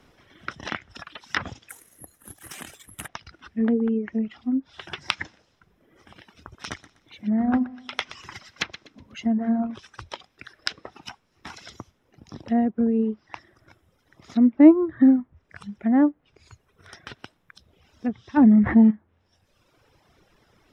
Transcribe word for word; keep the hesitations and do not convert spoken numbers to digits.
Louis Vuitton, Chanel, Chanel, Burberry, something, I can't pronounce, the pattern on her